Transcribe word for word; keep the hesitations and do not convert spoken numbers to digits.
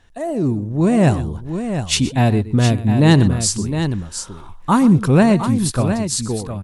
Oh, well, well, she added magnanimously. I'm glad you've started scoring.